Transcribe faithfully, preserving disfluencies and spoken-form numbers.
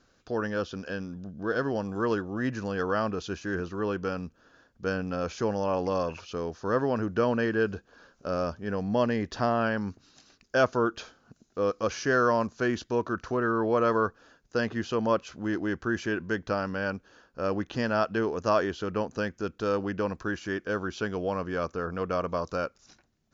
supporting us, and, and everyone really regionally around us this year has really been been uh, showing a lot of love. So for everyone who donated, uh, you know, money, time, effort, uh, a share on Facebook or Twitter or whatever, thank you so much. We we appreciate it big time, man. Uh, we cannot do it without you, so don't think that uh, we don't appreciate every single one of you out there. No doubt about that.